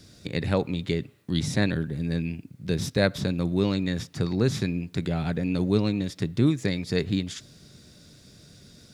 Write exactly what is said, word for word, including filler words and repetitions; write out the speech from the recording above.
It helped me get recentered, and then the steps and the willingness to listen to God and the willingness to do things that he